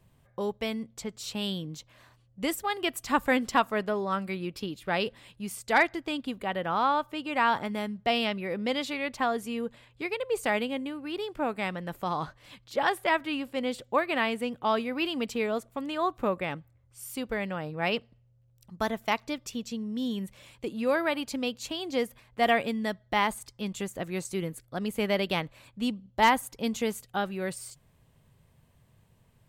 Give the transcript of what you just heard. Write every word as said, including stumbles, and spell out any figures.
open to change. This one gets tougher and tougher the longer you teach, right? You start to think you've got it all figured out, and then bam, your administrator tells you you're going to be starting a new reading program in the fall, just after you finished organizing all your reading materials from the old program. Super annoying, right? But effective teaching means that you're ready to make changes that are in the best interest of your students. Let me say that again. The best interest of your students.